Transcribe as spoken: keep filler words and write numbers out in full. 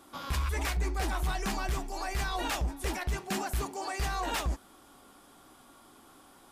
Fica de pé, cavalo, maluco, mas não. Fica de boa, suco, mas não.